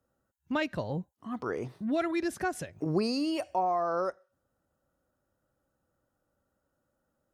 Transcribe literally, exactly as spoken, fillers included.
Michael. Aubrey. What are we discussing? We are